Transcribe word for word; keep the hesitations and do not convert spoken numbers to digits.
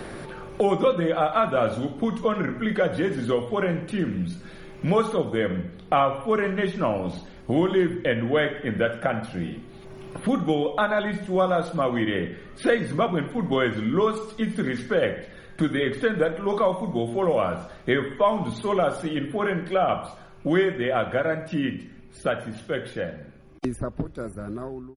Although there are others who put on replica jerseys of foreign teams, most of them are foreign nationals who live and work in that country. Football analyst Wallace Mawire says Zimbabwean football has lost its respect to the extent that local football followers have found solace in foreign clubs where they are guaranteed satisfaction. The supporters are now